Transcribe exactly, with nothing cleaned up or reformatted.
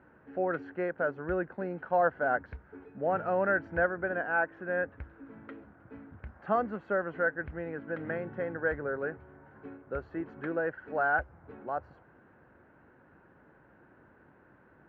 Ford Escape has a really clean Carfax. One owner, it's never been in an accident. Tons of service records, meaning it's been maintained regularly. Those seats do lay flat. Lots of